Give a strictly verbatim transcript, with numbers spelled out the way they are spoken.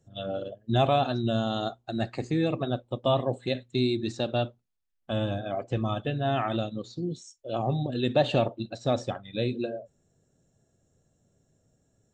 نرى أن أن كثير من التطرف يأتي بسبب آه، اعتمادنا على نصوص هم لبشر بالأساس، يعني لي-